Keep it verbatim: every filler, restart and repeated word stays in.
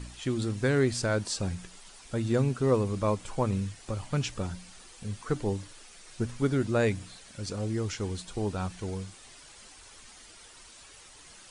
She was a very sad sight, a young girl of about twenty, but hunchbacked and crippled, with withered legs, as Alyosha was told afterward.